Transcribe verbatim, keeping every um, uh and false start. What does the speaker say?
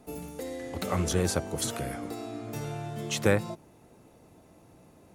Od Andřeje Sapkovského. Čte